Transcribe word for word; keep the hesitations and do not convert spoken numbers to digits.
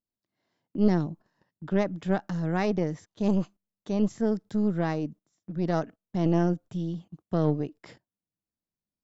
Now, Grab dr- uh, riders can cancel two rides without penalty per week.